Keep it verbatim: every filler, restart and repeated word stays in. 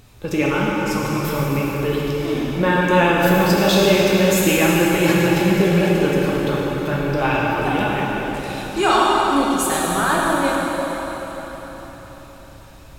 lite grann som kommer från min publik. Men eh, för måste kanske lägga till en sten lite grann. Kan inte du berätta lite kort om vem du är och vad du gör? Ja, Mikael Selmar.